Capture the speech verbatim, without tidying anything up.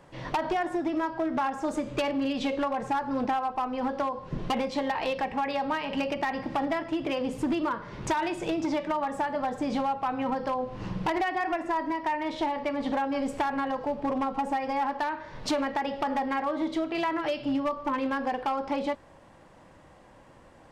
અત્યાર સુધીમાં કુલ બારસો સિત્તેર મિલી જેટલો વરસાદ નોંધાવા પામ્યો હતો અને છેલ્લા એક અઠવાડિયામાં એટલે કે તારીખ પંદર થી ત્રેવીસ સુધીમાં ચાલીસ ઇંચ જેટલો વરસાદ વરસી જવા પામ્યો હતો। અનરાધાર વરસાદના કારણે શહેર તેમજ ગ્રામ્ય વિસ્તારના લોકો પૂરમાં ફસાઈ ગયા હતા, જેમાં તારીખ પંદર ના રોજ ચોટીલાનો એક યુવક પાણીમાં ગરકાવ થઈ જતો